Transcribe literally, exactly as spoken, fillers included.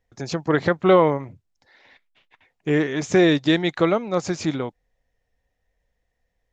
atención. Por ejemplo, eh, este Jamie Cullum, no sé si lo